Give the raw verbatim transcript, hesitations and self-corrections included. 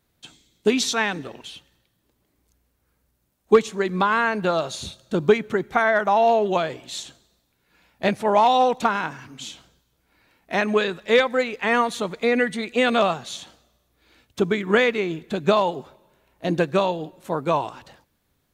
these sandals, which remind us to be prepared always and for all times, and with every ounce of energy in us to be ready to go and to go for God.